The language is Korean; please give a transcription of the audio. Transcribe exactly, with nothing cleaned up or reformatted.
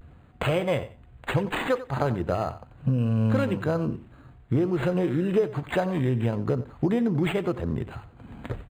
대내 정치적 발언이다. 음. 그러니까 외무성의 일개 국장이 얘기한 건 우리는 무시해도 됩니다.